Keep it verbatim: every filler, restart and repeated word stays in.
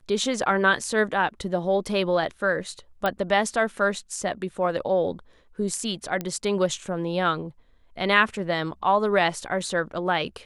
Dishes are not served up to the whole table at first, but the best are first set before the old, whose seats are distinguished from the young, and after them all the rest are served alike.